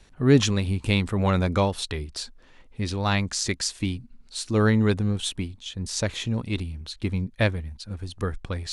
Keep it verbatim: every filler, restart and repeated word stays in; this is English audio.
Originally, he came from one of the Gulf states, his lank six feet, slurring rhythm of speech, and sectional idioms giving evidence of his birthplace.